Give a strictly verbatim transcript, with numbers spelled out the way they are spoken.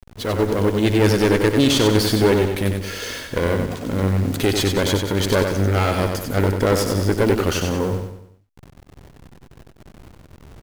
És ahogy, ahogy írja ez a gyereket, mi is, ahogy a szülő egyébként kétségbe esettel is lehetetlenül állhat előtte, az, az azért elég hasonló.